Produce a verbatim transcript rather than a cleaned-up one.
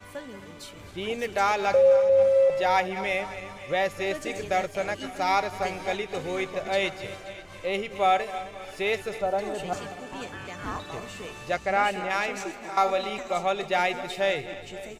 तीन डालक जाहिमे वैशेषिक दर्शनक सार संकलित होइत अछि। एहि पर शेष सरंग जकरा न्याय मुक्तावली कहल जाइत छै।